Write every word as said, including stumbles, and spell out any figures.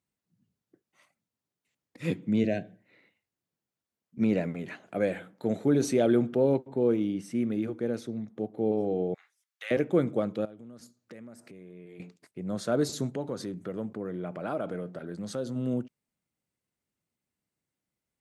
Mira, mira, mira. A ver, con Julio sí hablé un poco y sí, me dijo que eras un poco terco en cuanto a algunos temas que, que no sabes un poco, así, perdón por la palabra, pero tal vez no sabes mucho.